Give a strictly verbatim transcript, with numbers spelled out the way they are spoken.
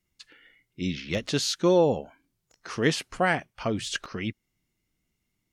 is yet to score. Chris Pratt posts creep